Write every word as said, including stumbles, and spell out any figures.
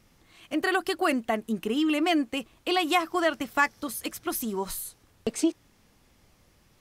entre los que cuentan, increíblemente, el hallazgo de artefactos explosivos. Existe